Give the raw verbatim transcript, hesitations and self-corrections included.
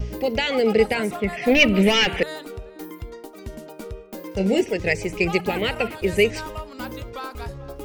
По данным британских СМИ, двадцать выслать российских дипломатов из-за их